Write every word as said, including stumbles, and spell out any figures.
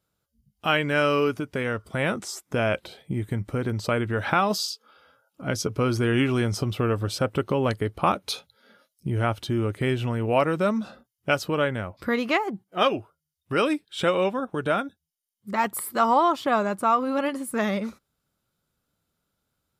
I know that they are plants that you can put inside of your house. I suppose they're usually in some sort of receptacle like a pot. You have to occasionally water them. That's what I know. Pretty good. Oh, really? Show over? We're done? That's the whole show. That's all we wanted to say.